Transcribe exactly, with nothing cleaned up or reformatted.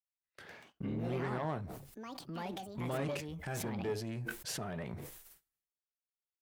Moving on. Mike, Mike, Mike has been busy signing.